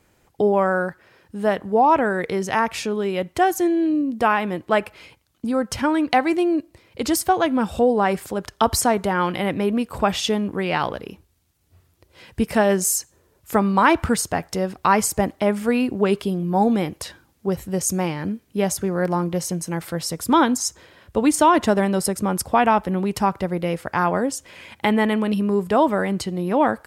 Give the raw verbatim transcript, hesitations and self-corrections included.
or that water is actually a dozen diamond. Like, you were telling everything. It just felt like my whole life flipped upside down, and it made me question reality. Because from my perspective, I spent every waking moment with this man. Yes, we were long distance in our first six months, but we saw each other in those six months quite often, and we talked every day for hours. And then when he moved over into New York,